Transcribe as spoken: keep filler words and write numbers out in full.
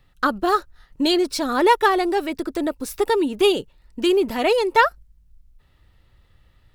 అబ్బ! నేను చాలా కాలంగా వెతుకుతున్న పుస్తకం ఇదే. దీని ధర ఎంత?